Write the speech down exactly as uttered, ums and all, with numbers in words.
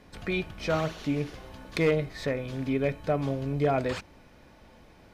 Spicciati che sei in diretta mondiale.